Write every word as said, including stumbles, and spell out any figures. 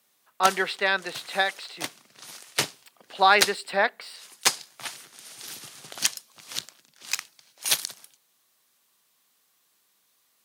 understand this text, to apply this text.